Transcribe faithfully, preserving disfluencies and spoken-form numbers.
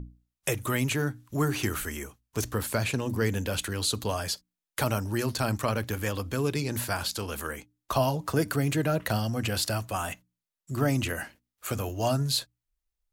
At Grainger, we're here for you with professional-grade industrial supplies. Count on real-time product availability and fast delivery. Call, click Grainger dot com, or just stop by. Grainger, for the ones